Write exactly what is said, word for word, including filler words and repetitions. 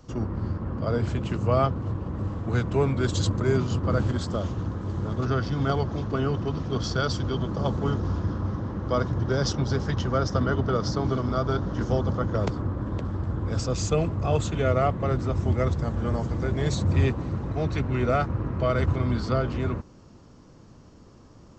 para efetivar o retorno destes presos para aquele estado. O governador Jorginho Melo acompanhou todo o processo e deu total apoio para que pudéssemos efetivar esta mega operação denominada De Volta para Casa. Essa ação auxiliará para desafogar o sistema prisional catarinense e contribuirá para economizar dinheiro